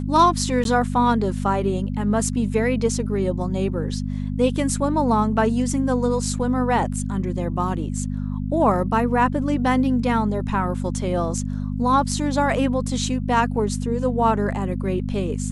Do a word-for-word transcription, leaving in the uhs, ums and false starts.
Lobsters are fond of fighting and must be very disagreeable neighbors. They can swim along by using the little swimmerets under their bodies, or by rapidly bending down their powerful tails. Lobsters are able to shoot backwards through the water at a great pace.